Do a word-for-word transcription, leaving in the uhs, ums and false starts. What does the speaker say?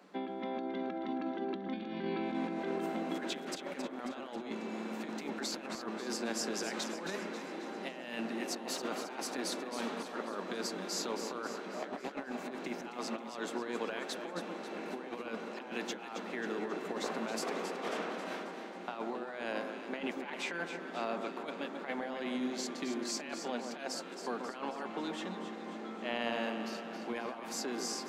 Environmental, we fifteen percent of our business is exported, and it's also the fastest growing part of our business. So for every one hundred fifty thousand dollars we're able to export, we're able to add a job here to the workforce domestically. Uh, we're a manufacturer of equipment primarily used to sample and test for groundwater pollution, and we have offices